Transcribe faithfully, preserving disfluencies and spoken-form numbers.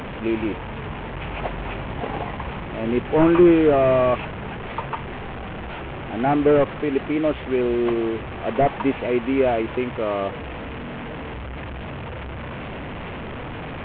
lilies. And if only uh, a number of Filipinos will adopt this idea, I think uh,